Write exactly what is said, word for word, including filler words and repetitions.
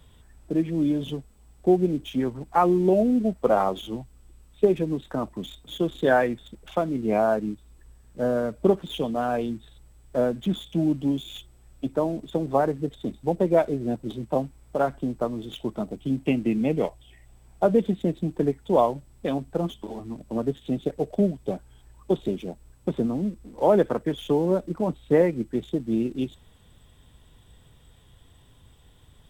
prejuízo cognitivo a longo prazo, seja nos campos sociais, familiares, uh, profissionais, uh, de estudos. Então, são várias deficiências. Vamos pegar exemplos, então, para quem está nos escutando aqui entender melhor. A deficiência intelectual é um transtorno, uma deficiência oculta. Ou seja, você não olha para a pessoa e consegue perceber esse